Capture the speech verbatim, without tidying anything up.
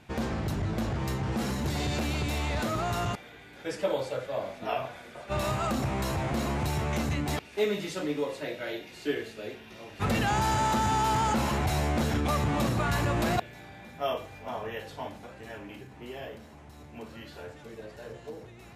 Let's come on so far. No. Image is something you've got to take very seriously. Oh, oh yeah, Tom, fucking hell, we need a P A. What did you say? Three days day before.